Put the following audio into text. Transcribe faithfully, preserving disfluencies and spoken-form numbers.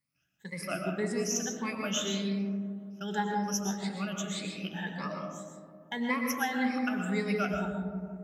for this local business to the point where she filled up all the spots she wanted to, she hit her goals. And that's when I really got hooked.